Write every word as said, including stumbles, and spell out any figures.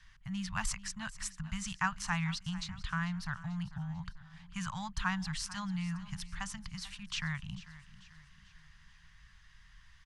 In these Wessex nooks, the busy outsider's ancient times are only old. His old times are still new, his present is futurity.